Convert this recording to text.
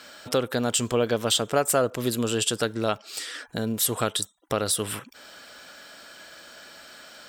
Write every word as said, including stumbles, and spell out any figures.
na czym polega wasza praca, ale powiedz może jeszcze tak dla słuchaczy parę słów.